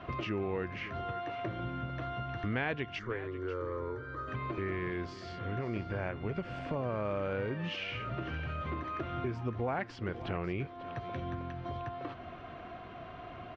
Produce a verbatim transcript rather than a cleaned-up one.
George. Magic training, though, is... We don't need that. Where the fudge is the blacksmith, Tony?